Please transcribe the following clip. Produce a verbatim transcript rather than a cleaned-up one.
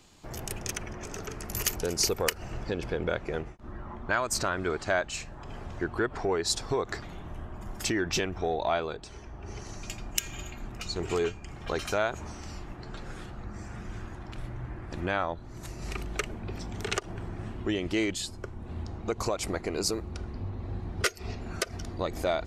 Then slip our hinge pin back in. Now it's time to attach your grip hoist hook to your gin pole eyelet. Simply like that. And now we engage the clutch mechanism like that.